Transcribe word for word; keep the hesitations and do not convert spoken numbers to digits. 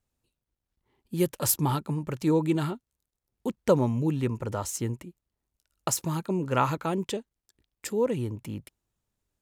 यत् अस्माकं प्रतियोगिनः उत्तमं मूल्यं प्रदास्यन्ति, अस्माकं ग्राहकान् च चोरयन्तीति।